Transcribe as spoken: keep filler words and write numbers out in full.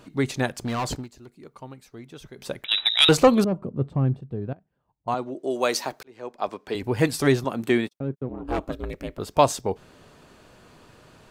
reaching out to me, asking me to look at your comics, read your scripts. As long as I've got the time to do that, I will always happily help other people. Hence the reason that I'm doing it. I want to help as many people as possible.